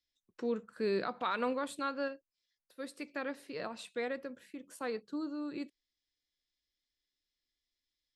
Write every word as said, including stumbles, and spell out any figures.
porque, opá, não gosto nada depois de ter que estar a fi- à espera, então prefiro que saia tudo e